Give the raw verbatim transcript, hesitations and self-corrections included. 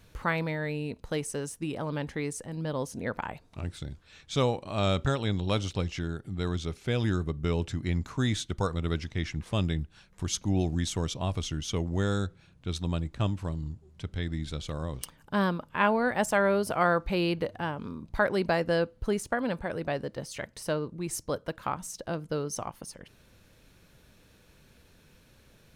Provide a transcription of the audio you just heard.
primary places, the elementaries and middles nearby. I see. So uh, apparently in the legislature, there was a failure of a bill to increase Department of Education funding for school resource officers. So where does the money come from to pay these S R Os? Um, our S R Os are paid um, partly by the police department and partly by the district. So we split the cost of those officers.